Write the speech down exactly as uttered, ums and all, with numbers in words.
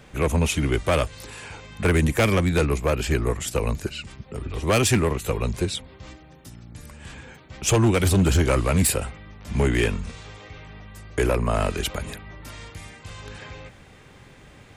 El micrófono sirve para reivindicar la vida en los bares y en los restaurantes. Los bares y los restaurantes son lugares donde se galvaniza muy bien el alma de España.